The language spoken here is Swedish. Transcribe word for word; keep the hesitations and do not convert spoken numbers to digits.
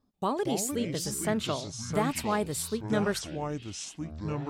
Quality sleep is essential. That's why the Sleep Number